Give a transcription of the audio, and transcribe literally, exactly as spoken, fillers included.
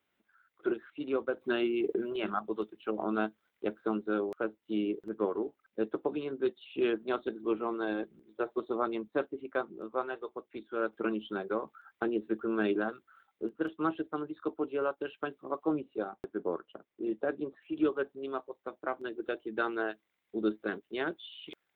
których w chwili obecnej nie ma, bo dotyczą one, jak sądzę, kwestii wyboru. To powinien być wniosek złożony z zastosowaniem certyfikowanego podpisu elektronicznego, a nie zwykłym mailem. Zresztą nasze stanowisko podziela też Państwowa Komisja Wyborcza. Tak więc w chwili obecnej nie ma podstaw prawnych, by takie dane udostępniać.